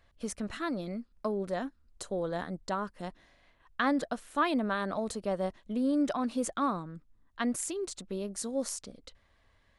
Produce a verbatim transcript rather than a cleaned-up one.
His companion, older, taller and darker, and a finer man altogether, leaned on his arm, and seemed to be exhausted.